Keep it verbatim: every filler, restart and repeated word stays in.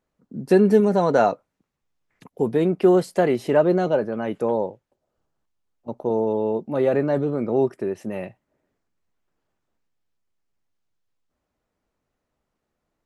全然まだまだ、こう、勉強したり調べながらじゃないと、ま、こう、ま、やれない部分が多くてですね。